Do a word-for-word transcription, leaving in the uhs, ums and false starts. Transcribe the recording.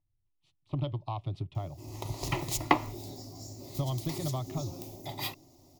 some type of offensive title. So I'm thinking about Cousins.